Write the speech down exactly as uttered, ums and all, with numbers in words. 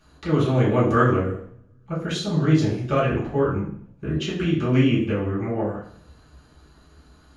There was only one burglar, but for some reason he thought it important that it should be believed there were more.